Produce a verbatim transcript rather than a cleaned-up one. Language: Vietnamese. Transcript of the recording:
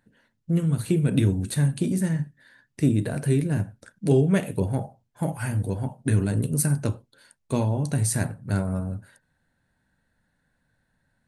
Nhưng mà khi mà điều tra kỹ ra thì đã thấy là bố mẹ của họ, họ hàng của họ đều là những gia tộc có tài sản, à,